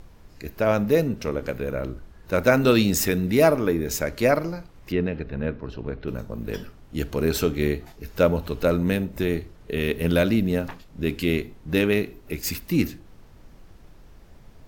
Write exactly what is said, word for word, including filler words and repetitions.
que estaban dentro de la catedral, tratando de incendiarla y de saquearla, tiene que tener, por supuesto, una condena. Y es por eso que estamos totalmente eh, en la línea de que debe existir